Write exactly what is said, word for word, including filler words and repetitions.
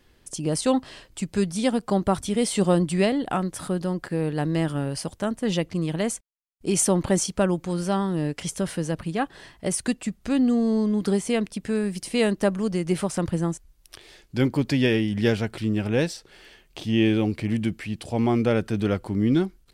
Tu peux dire qu'on partirait sur un duel entre donc, la maire sortante, Jacqueline Irles, et son principal opposant, Christophe Zapria. Est-ce que tu peux nous, nous dresser un petit peu, vite fait, un tableau des, des forces en présence ? D'un côté, il y a, il y a Jacqueline Irles, qui est donc élue depuis trois mandats à la tête de la commune.